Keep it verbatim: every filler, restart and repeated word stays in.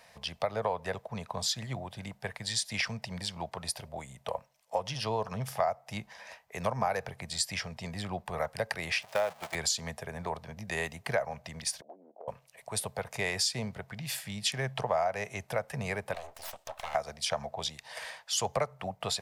Oggi parlerò di alcuni consigli utili per chi gestisce un team di sviluppo distribuito. Oggigiorno, infatti, è normale per chi gestisce un team di sviluppo in rapida crescita doversi mettere nell'ordine di idee di creare un team distribuito. E questo perché è sempre più difficile trovare e trattenere talenti sotto casa, diciamo così, soprattutto se